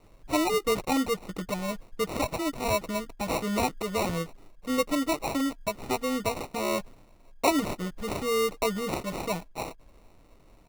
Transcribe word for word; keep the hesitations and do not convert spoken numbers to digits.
The Labours ended for today with such encouragement as she might deserve, in the conviction of having thus far honestly pursued a useless search.